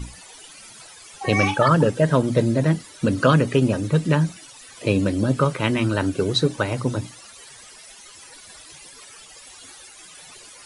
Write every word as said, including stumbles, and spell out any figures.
Thì mình có được cái thông tin đó đó, mình có được cái nhận thức đó, thì mình mới có khả năng làm chủ sức khỏe của mình.